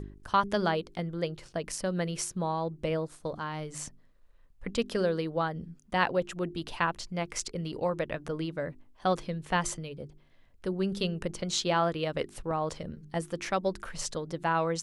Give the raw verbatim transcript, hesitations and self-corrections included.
caught the light and blinked like so many small, baleful eyes. Particularly one, that which would be capped next in the orbit of the lever, held him fascinated. The winking potentiality of it thralled him, as the troubled crystal devours